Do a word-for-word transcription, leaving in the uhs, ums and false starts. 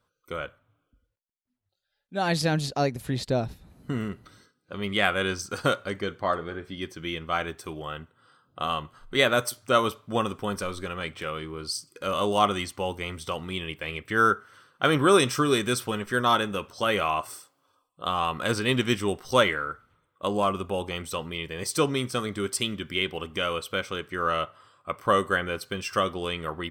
Go ahead. No, I just, I'm just I like the free stuff. Hmm. I mean, yeah, that is a good part of it if you get to be invited to one. Um, but yeah, that's that was one of the points I was going to make, Joey, was a, a lot of these bowl games don't mean anything. If you're, I mean, really and truly at this point, if you're not in the playoff um, as an individual player, a lot of the bowl games don't mean anything. They still mean something to a team to be able to go, especially if you're a, a program that's been struggling or